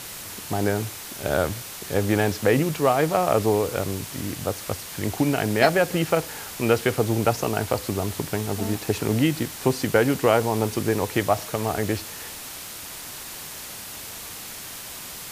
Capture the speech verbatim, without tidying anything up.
meine, äh, wir nennen es Value Driver, also ähm, die, was, was für den Kunden einen Mehrwert liefert und dass wir versuchen, das dann einfach zusammenzubringen. Also die Technologie die, plus die Value Driver und dann zu sehen, okay, was können wir eigentlich